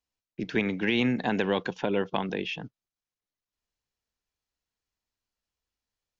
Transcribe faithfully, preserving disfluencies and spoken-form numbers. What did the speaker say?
between Green and the Rockefeller Foundation.